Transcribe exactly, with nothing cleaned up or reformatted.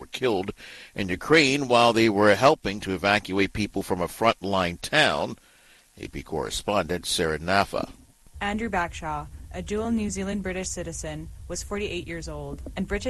were killed in Ukraine while they were helping to evacuate people from a frontline town. A P correspondent Sarah Naffa. Andrew Backshaw, a dual New Zealand-British citizen, was forty-eight years old, and British